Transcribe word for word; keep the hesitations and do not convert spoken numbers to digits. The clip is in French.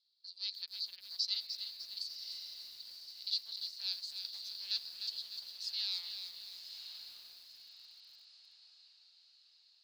Ça se voit avec la personne le français. Et je pense que ça, ça, à partir de là, beaucoup de choses ont commencé à...